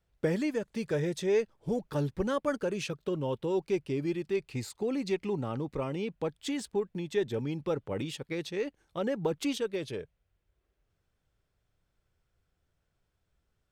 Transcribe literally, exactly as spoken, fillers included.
પહેલી વ્યક્તિ કહે છે, હું કલ્પના પણ કરી શકતો નહોતો કે કેવી રીતે ખિસકોલી જેટલું નાનું પ્રાણી પચ્ચીસ ફૂટ નીચે જમીન પર પડી શકે છે અને બચી શકે છે.